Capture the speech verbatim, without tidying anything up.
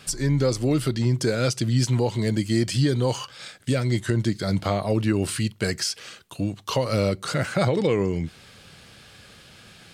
in das wohlverdiente erste Wiesenwochenende geht. Hier noch, wie angekündigt, ein paar Audio-Feedbacks.